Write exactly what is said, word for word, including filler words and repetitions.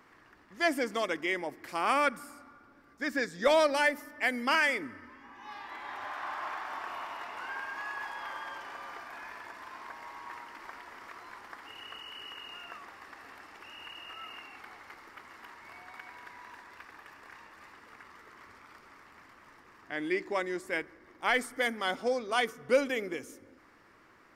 This is not a game of cards. This is your life and mine. And Lee Kuan Yew said, I spent my whole life building this.